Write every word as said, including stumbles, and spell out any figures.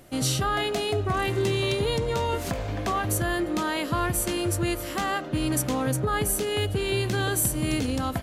is shining brightly in your hearts, and my heart sings with happiness, for it's my city, the city of